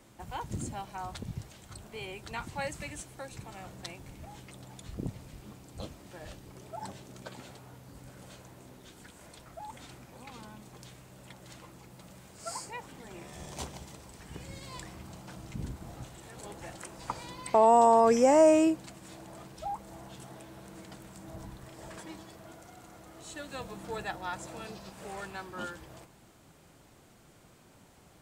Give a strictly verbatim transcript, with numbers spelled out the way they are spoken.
I thought to tell how big, not quite as big as the first one, I don't think. But go on. Definitely. A little bit. Oh, yay! She'll go before that last one, before number